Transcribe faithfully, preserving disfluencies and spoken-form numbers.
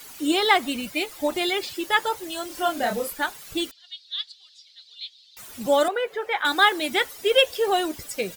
ইয়েলাগিরিতে হোটেলের শীতাতপ নিয়ন্ত্রণ ব্যবস্থা ঠিকভাবে কাজ করছে না বলে গরমের চোটে আমার মেজাজ তিরিক্ষি হয়ে উঠছে।